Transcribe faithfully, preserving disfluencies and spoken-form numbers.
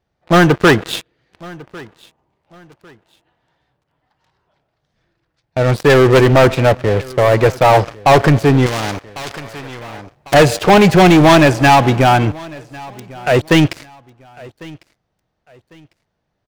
Learn to preach. Learn to preach. Learn to preach. I don't see everybody marching up here, so I guess I'll I'll continue on. I'll continue on. As twenty twenty-one has now begun, I think I think I think